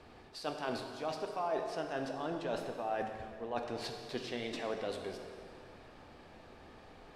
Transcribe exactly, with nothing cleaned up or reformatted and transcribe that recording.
Sometimes justified, sometimes unjustified reluctance to change how it does business.